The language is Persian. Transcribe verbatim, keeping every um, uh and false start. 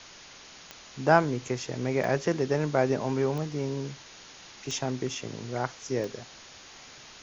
دم میکشه. مگه عجله دارین بعد این عمری اومدین پیشم بشینین؟ وقت زیاده.